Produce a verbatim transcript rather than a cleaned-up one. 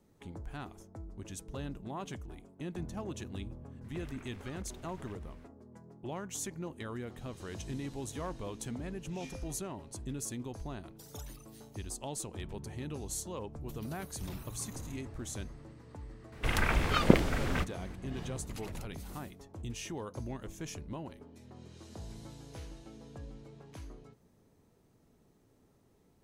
path, which is planned logically and intelligently via the advanced algorithm. Large signal area coverage enables Yarbo to manage multiple zones in a single plan. It is also able to handle a slope with a maximum of sixty-eight percent. Cutting deck and adjustable cutting height ensure a more efficient mowing.